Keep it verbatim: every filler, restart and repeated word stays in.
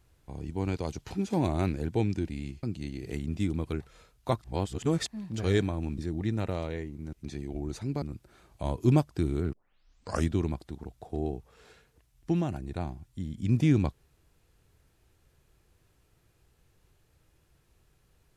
어, 이번에도 아주 풍성한 앨범들이 한기의 인디 음악을 꽉 모았어. 음. 저의 마음은 이제 우리나라에 있는 이제 올 상반은 어, 음악들 아이돌 음악도 그렇고 뿐만 아니라 이 인디 음악